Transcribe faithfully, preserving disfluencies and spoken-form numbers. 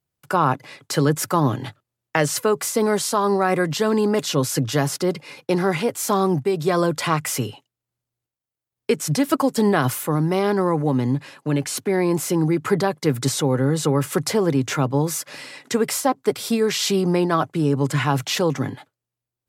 got till it's gone. As folk singer-songwriter Joni Mitchell suggested in her hit song Big Yellow Taxi. It's difficult enough for a man or a woman, when experiencing reproductive disorders or fertility troubles, to accept that he or she may not be able to have children.